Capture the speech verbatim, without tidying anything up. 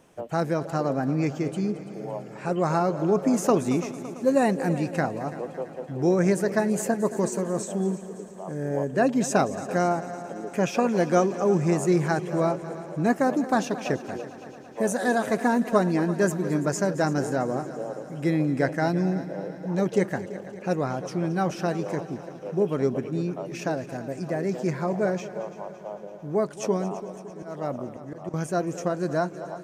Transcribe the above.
پاڤێڵ تاڵەبانی و یەکێتی هەروەها گڵۆپی سەوزیش لەلایەن ئەمریکاوە بۆ هێزەکانی سەر بە کۆسە ڕەسوول داگیرساوە کە کە شەڕ لەگەڵ ئەو هێزەی هاتووە نەکات و پاشە کشێبکات. هێزە عێراقیەکان توانیان دەست بگرن بەسەر دامەزراوە گرنگەکان و نەوتیەکان، هەروەها چوونە ناو شاری کەرکووک بۆ بەڕێوەبردنی شارەکە بە ئیدارەیەکی هاوبەش وەک چۆن ڕابوو. لە دوو هەزار و چواردەدا